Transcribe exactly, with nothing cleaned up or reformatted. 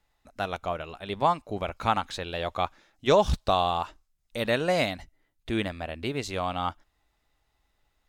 tällä kaudella, eli Vancouver Canucksille, joka johtaa edelleen Tyynenmeren divisioonaa.